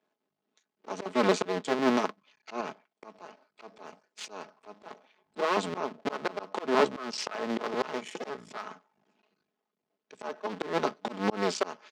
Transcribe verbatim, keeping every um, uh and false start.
As if you're listening to me now, ah, Papa, Papa, sir, Papa, your husband, you have never called your husband sir in your life ever. If I come to you now, good morning, sir.